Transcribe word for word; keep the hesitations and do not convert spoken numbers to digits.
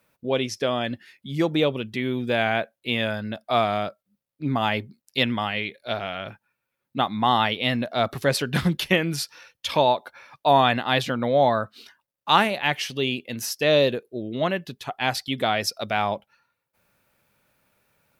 what he's done, you'll be able to do that in uh my in my uh not my in uh, Professor Duncan's talk on Eisner Noir. I actually instead wanted to t- ask you guys about